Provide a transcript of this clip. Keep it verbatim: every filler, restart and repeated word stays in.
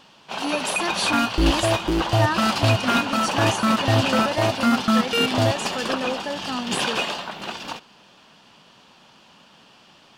The exception is camp meeting, which was for the Liberal Democrat members for the local council.